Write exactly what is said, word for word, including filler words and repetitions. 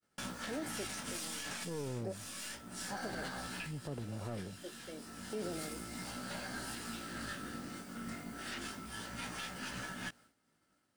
話すっていうのが、うん、後でやっぱりね、はい、っていうじゃないですか。